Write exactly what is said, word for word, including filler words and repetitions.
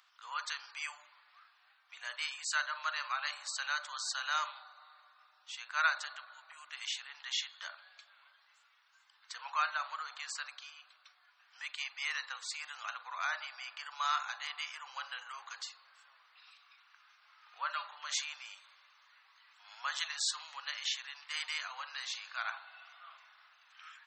ga watan biyu miladi Isa dan Maryam alaihi salatu wassalam shekara ta dubu biyu da ashirin da shida. Taimakon Allah madaukakin sarki muke biye da tafsirin alkur'ani mai girma a daidai irin wannan lokaci. Wannan kuma shine majalisunmu na ashirin daidai a wannan shekara.